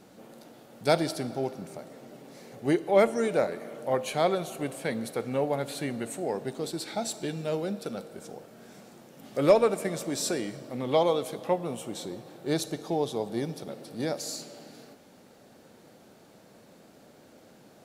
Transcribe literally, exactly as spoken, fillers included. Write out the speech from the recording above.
That is the important thing. We every day are challenged with things that no one has seen before, because it has been no internet before. A lot of the things we see and a lot of the problems we see is because of the internet, yes.